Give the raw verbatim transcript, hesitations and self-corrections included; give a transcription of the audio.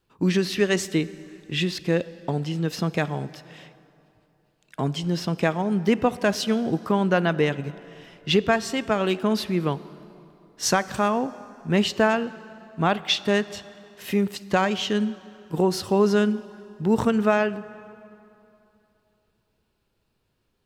où je suis restée jusqu'en dix-neuf cent quarante. En dix-neuf cent quarante, déportation au camp d'Annaberg. J'ai passé par les camps suivants: Sackrau, Mechtal, Markstedt, Fünfteichen, Großrosen, Buchenwald,